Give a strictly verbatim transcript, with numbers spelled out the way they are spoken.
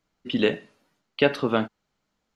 pilets, quatre-vingt